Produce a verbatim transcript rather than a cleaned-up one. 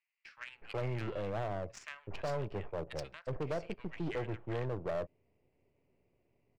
train the A I, it sounds just like him. Okay, that's what you see over here in the red.